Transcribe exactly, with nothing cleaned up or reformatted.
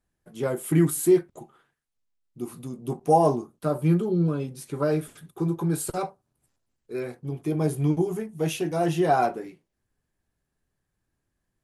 de ar frio seco do, do, do polo, tá vindo um aí, diz que vai, quando começar é, não ter mais nuvem, vai chegar a geada aí.